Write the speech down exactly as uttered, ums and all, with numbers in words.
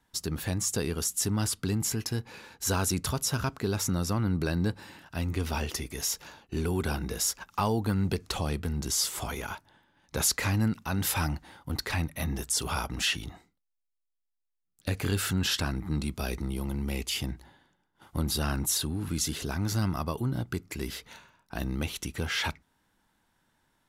aus dem Fenster ihres Zimmers blinzelte, sah sie trotz herabgelassener Sonnenblende ein gewaltiges, loderndes, augenbetäubendes Feuer, das keinen Anfang und kein Ende zu haben schien. Ergriffen standen die beiden jungen Mädchen und sahen zu, wie sich langsam, aber unerbittlich ein mächtiger Schatten